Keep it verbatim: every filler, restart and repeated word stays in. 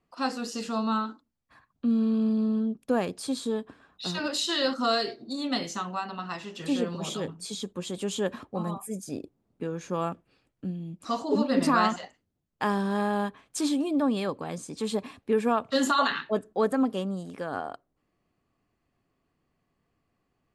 快速吸收吗？嗯，对，其实呃，是是和医美相关的吗？还是只其实是不是，抹动？其实不是，就是我们哦，自己，比如说，嗯，我们和护肤品平常，没关系。呃，其实运动也有关系，就是比如说，蒸桑拿。我我我这么给你一个